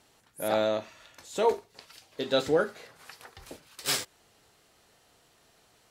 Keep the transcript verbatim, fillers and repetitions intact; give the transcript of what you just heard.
Uh, so, it does work.